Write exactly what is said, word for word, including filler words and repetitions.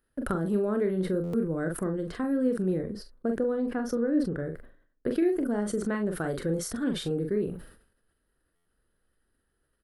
Thereupon he wandered into a boudoir formed entirely of mirrors, like the one in Castle Rosenberg, but here the glass is magnified to an astonishing degree.